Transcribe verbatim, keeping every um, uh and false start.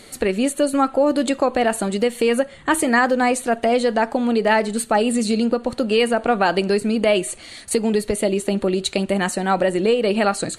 previstas no Acordo de Cooperação de Defesa assinado na Estratégia da Comunidade dos Países de Língua Portuguesa aprovada em dois mil e dez. Segundo o especialista em política internacional brasileira e relações